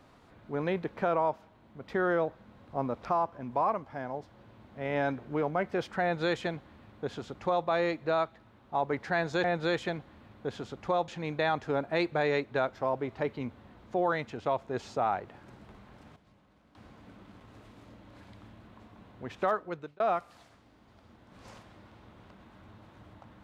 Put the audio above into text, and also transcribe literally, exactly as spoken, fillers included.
We'll need to cut off material on the top and bottom panels, and we'll make this transition. This is a twelve by eight duct. I'll be transi transition. This is a twelve transitioning down to an eight by eight duct, so I'll be taking four inches off this side. We start with the duct.